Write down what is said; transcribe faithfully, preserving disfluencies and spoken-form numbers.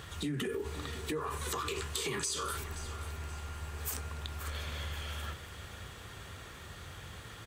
You do. You're a fucking cancer.